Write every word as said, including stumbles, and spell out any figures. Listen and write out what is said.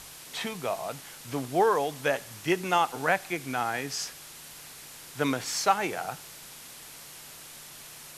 to God, the world that did not recognize the Messiah